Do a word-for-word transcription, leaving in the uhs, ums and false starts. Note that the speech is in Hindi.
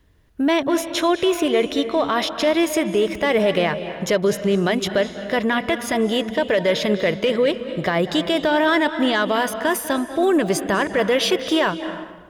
मैं उस छोटी सी लड़की को आश्चर्य से देखता रह गया जब उसने मंच पर कर्नाटक संगीत का प्रदर्शन करते हुए गायकी के दौरान अपनी आवाज का संपूर्ण विस्तार प्रदर्शित किया।